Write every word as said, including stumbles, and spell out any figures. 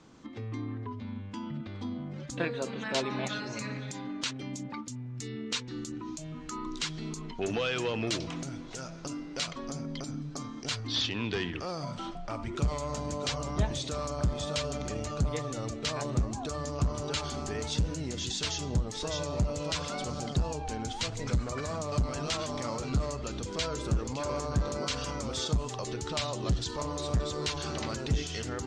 Trik satu sekali masuk. Omae wa mou shindeiru. I'll be gone, be stuck, be stuck, I'm gone, I'm done. Bitch, yeah, she said she wanna fuck. Smoking dope and it's fucking up my lungs. Counting up like the first of the month. I'ma soak up the cloud like a sponge. I'm my dick in her